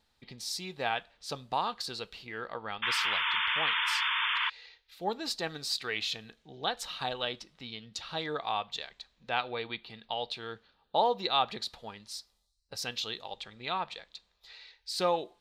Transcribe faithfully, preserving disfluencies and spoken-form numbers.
you can see that some boxes appear around the selected points. For this demonstration, let's highlight the entire object. That way we can alter all the object's points, essentially altering the object. So